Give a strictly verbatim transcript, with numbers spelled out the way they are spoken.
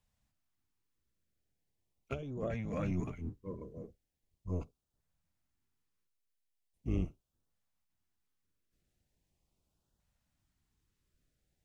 ايوه ايوه ايوه ايوه آه، آه، آه. مم.